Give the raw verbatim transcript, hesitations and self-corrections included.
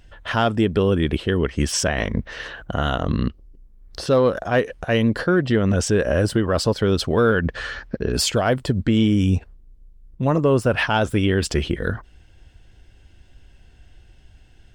have the ability to hear what he's saying. Um, so I, I encourage you in this, as we wrestle through this word, strive to be one of those that has the ears to hear.